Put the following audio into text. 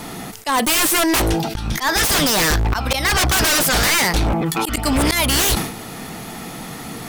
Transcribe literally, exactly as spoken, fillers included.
கதைய சொன்ன. கதை சொன்னியா? அப்படி என்ன பாப்பா கதை சொன்ன? இதுக்கு முன்னாடி